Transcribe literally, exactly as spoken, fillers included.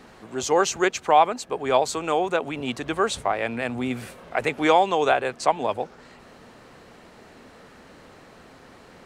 resource-rich province, but we also know that we need to diversify, and, and we've, I think we all know that at some level.